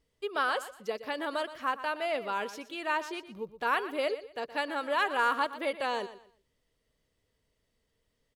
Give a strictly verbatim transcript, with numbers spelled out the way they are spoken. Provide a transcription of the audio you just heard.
एहि मास जखन हमर खातामे वार्षिकी राशिक भुगतान भेल तखन हमरा राहत भेटल।